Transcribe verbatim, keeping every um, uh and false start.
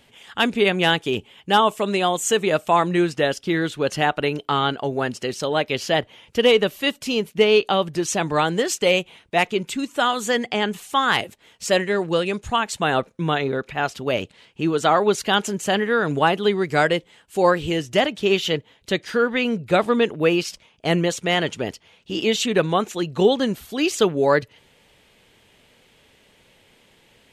I'm Pam Jahnke. Now from the Alcivia Farm News Desk, here's what's happening on a Wednesday. So like I said, today, the fifteenth day of December. On this day, back in two thousand five, Senator William Proxmire passed away. He was our Wisconsin senator and widely regarded for his dedication to curbing government waste and mismanagement. He issued a monthly Golden Fleece Award